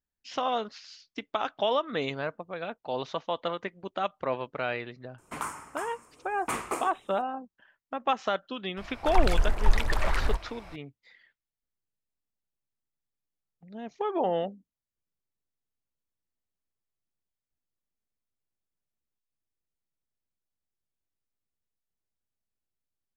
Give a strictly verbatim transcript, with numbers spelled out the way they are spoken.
Só, tipo, a cola mesmo, era pra pegar a cola, só faltava ter que botar a prova pra eles já. É, foi assim, passar. Mas passaram tudinho, não ficou um, tá acredita? Passou tudinho. É, foi bom.